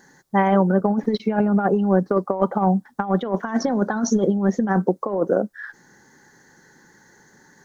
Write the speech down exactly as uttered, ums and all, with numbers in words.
来我们的公司需要用到英文做沟通，然后我就有发现我当时的英文是蛮不够的。